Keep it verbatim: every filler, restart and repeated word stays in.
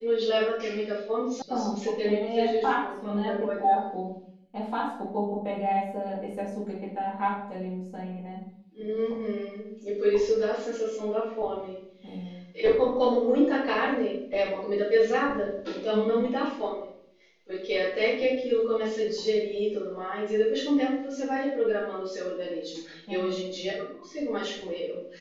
nos leva a ter muita fome, se Não, você porque termina muitas é vezes fácil, com né, fome, para o pode dar. corpo. É fácil para o corpo pegar essa, esse açúcar que está rápido ali no sangue, né? Uhum. E por isso dá a sensação da fome. É. Eu, como como muita carne, é uma comida pesada, então não me dá fome. Porque até que aquilo começa a digerir e tudo mais, e depois com o tempo você vai reprogramando o seu organismo. E hoje em dia eu não consigo mais comer.